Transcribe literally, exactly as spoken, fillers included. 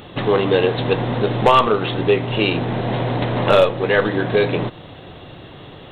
twenty minutes, but the thermometer is the big key uh, whenever you're cooking.